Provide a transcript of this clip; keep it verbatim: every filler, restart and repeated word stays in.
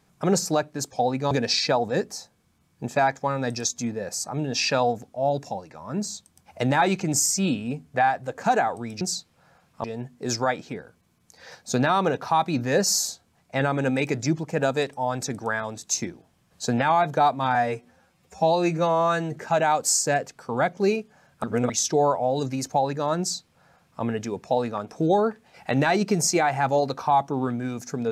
I'm going to select this polygon. I'm going to shelve it. In fact, why don't I just do this? I'm going to shelve all polygons. And now you can see that the cutout regions is right here. So now I'm going to copy this and I'm going to make a duplicate of it onto ground two. So now I've got my polygon cutout set correctly. I'm going to restore all of these polygons. I'm going to do a polygon pour. And now you can see I have all the copper removed from those